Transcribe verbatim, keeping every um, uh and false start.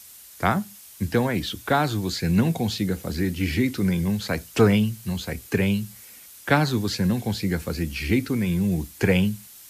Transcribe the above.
tá? Então é isso. Caso você não consiga fazer de jeito nenhum, sai trem, não sai trem. Caso você não consiga fazer de jeito nenhum o trem,